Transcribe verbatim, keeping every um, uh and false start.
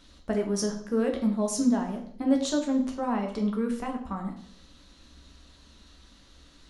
But it was a good and wholesome diet, and the children thrived and grew fat upon it.